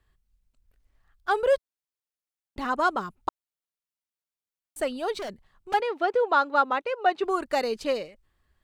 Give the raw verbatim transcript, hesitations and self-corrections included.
અમૃતસરના ઢાબામાં પાણીનું સંયોજન મને વધુ માંગવા માટે મજબૂર કરે છે.